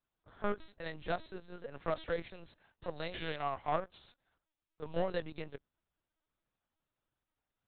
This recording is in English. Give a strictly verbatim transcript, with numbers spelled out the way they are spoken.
hurts and injustices and frustrations to linger in our hearts, the more they begin to